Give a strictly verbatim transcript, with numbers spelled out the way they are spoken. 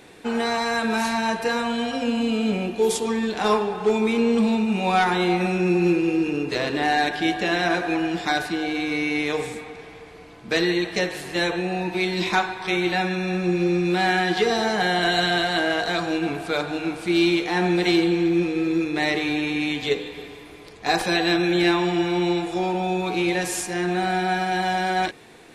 ما تنقص الأرض منهم وعندنا كتاب حفيظ بل كذبوا بالحق لما جاءهم فهم في أمر مريج أفلم ينظروا إلى السماء